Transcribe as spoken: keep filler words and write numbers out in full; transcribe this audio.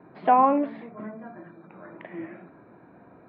songs.